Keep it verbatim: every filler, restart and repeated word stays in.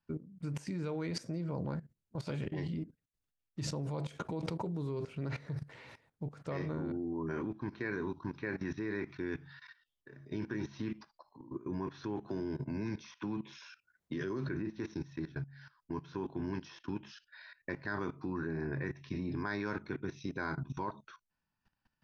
de decisão a esse nível, não é? Ou seja, e, e são votos que contam como os outros, não é? O que torna. O, o, que me quer, o que me quer dizer é que, em princípio, uma pessoa com muitos estudos, e eu acredito que assim seja, uma pessoa com muitos estudos acaba por uh, adquirir maior capacidade de voto